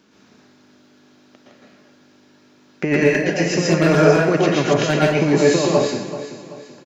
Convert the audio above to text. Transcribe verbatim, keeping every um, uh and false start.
Перед этим всем разработчикам пошла не хуесосы.